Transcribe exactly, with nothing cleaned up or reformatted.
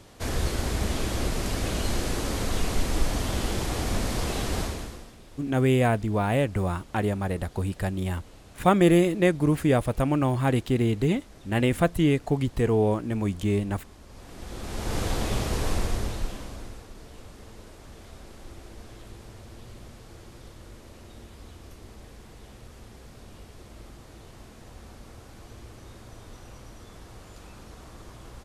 na wiyathi wa endwa aria marenda kuhikania. Family nĩ ngurubu ya bata mũno harĩ kĩrĩndĩ na nĩ ibatie kũgitĩrwo nĩ mũingĩ na